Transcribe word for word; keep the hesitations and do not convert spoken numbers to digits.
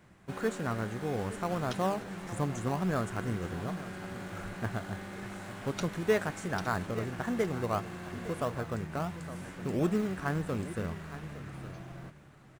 크래시 나가지고 사고 나서 주섬주섬 하면 사 등이거든요. 보통 두 대 같이 나가 안 떨어지니까 한 대 정도가 소스아웃 할 거니까 오 등 가능성이 있어요.